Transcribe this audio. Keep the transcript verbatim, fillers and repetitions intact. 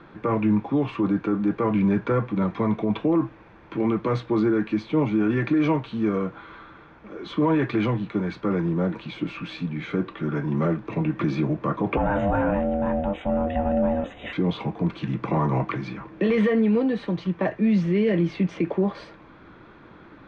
départ d'une course ou au départ d'une étape ou d'un point de contrôle, pour ne pas se poser la question, je veux dire, il n'y a que les gens qui... Euh, souvent, il n'y a que les gens qui ne connaissent pas l'animal qui se soucient du fait que l'animal prend du plaisir ou pas. Quand on voit l'animal dans son environnement, et on se rend compte qu'il y prend un grand plaisir. Les animaux ne sont-ils pas usés à l'issue de ces courses ?